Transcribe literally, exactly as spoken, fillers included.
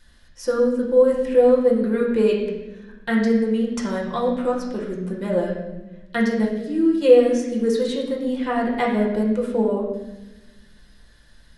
So the boy throve and grew big, and in the meantime all prospered with the miller, and in a few years he was richer than he had ever been before.